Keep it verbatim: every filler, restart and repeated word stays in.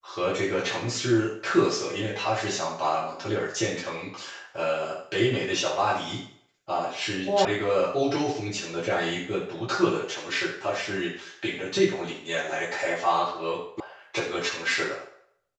和这个城市特色，因为他是想把蒙特利尔建成呃北美的小巴黎啊，是这个欧洲风情的这样一个独特的城市，它是秉着这种理念来开发和整个城市的。